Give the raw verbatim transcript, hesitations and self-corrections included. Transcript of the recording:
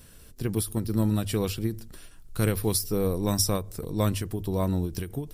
Trebuie să continuăm în același ritm care a fost lansat la începutul anului trecut.